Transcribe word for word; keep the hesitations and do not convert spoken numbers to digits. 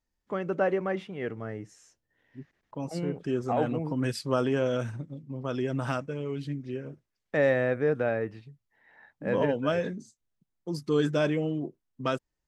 Eu ainda daria mais dinheiro, mas Com com certeza, né? No algum. começo valia, não valia nada, hoje em dia. É, é verdade. É Bom, verdade. mas os dois dariam